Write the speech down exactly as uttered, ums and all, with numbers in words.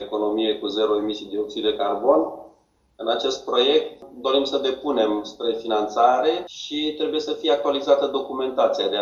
economie cu zero emisii de dioxid de carbon. În acest proiect dorim să depunem spre finanțare și trebuie să fie actualizată documentația de